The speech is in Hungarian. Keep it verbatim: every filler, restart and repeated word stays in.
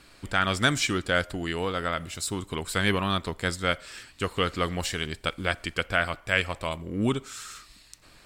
után az nem sült el túl jól, legalábbis a szurkolók szemében, onnantól kezdve gyakorlatilag Moséré lett itt a tejhatalmú úr.